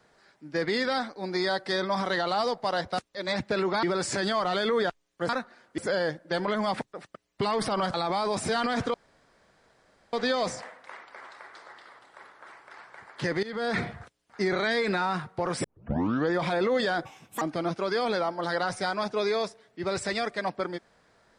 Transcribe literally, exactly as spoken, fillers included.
de vida, un día que Él nos ha regalado para estar en este lugar. Viva el Señor, aleluya. Dice, démosle un aplauso a nuestro alabado sea nuestro Dios, que vive y reina por siempre. Vive Dios, aleluya. Santo nuestro Dios, le damos las gracias a nuestro Dios. Viva el Señor que nos permite